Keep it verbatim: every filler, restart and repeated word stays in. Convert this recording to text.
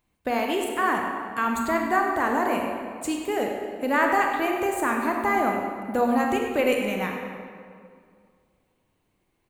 Paris ᱟᱨ Amsterdam ᱛᱟᱞᱟᱨᱮ ᱪᱤᱠᱟᱹ ᱨᱟᱫᱟᱜ train ᱛᱮ ᱥᱟᱸᱜᱷᱟᱨ ᱛᱟᱭᱚᱢ ᱫᱚᱦᱲᱟᱛᱤᱧ ᱯᱮᱨᱮᱡ ᱞᱮᱱᱟ ᱾